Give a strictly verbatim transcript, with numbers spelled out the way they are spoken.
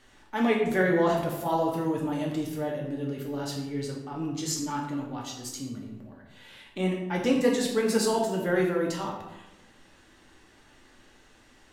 I might very well have to follow through with my empty threat, admittedly, for the last few years of I'm just not going to watch this team anymore. And I think that just brings us all to the very, very top.